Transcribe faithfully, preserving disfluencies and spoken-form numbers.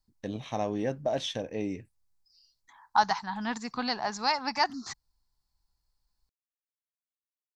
الحلويات بقى الشرقية. اه، ده احنا هنرضي كل الأذواق بجد.